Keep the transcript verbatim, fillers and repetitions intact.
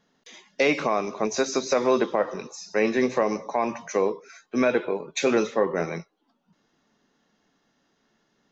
A-Con consists of several departments, ranging from con control to medical to children's programming.